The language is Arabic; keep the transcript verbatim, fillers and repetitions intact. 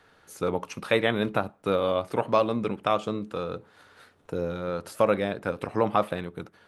بس ما كنتش متخيل يعني ان انت هت... هتروح بقى لندن وبتاع عشان ت... ت... تتفرج يعني ت- تروح لهم حفله يعني وكده.